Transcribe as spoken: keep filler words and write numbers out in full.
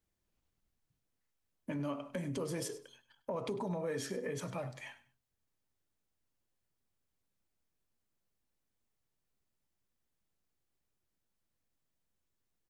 No, entonces, ¿o tú cómo ves esa parte?